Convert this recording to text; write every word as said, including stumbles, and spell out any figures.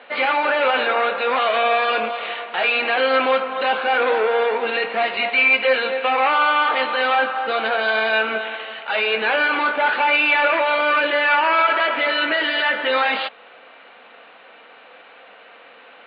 الجور والعدوان أين المدخر لتجديد الفرائض والسنن أين المتخير لإعادة الملة والشرع